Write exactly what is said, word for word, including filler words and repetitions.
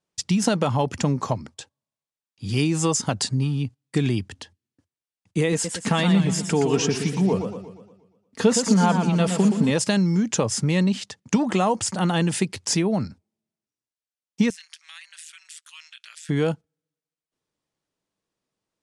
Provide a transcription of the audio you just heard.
dieser Behauptung kommt: Jesus hat nie gelebt. Er ist keine historische Figur. Christen haben ihn erfunden. Er ist ein Mythos, mehr nicht. Du glaubst an eine Fiktion. Hier sind meine fünf Gründe dafür,